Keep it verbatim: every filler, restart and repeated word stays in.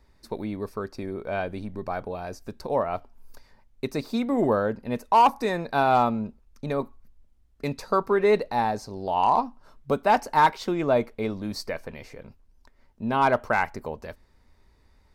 It's what we refer to uh, the Hebrew Bible as, the Torah. It's a Hebrew word, and it's often, um, you know, interpreted as law, but that's actually like a loose definition, not a practical definition.